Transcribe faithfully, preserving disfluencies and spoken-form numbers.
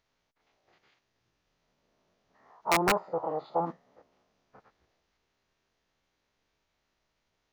А у нас все хорошо.